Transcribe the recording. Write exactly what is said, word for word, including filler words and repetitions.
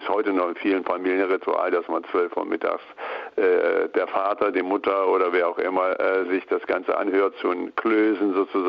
ist heute noch in vielen Familien Ritual, dass man zwölf Uhr mittags äh, der Vater, die Mutter oder wer auch immer äh, sich das Ganze anhört, so ein Klösen sozusagen.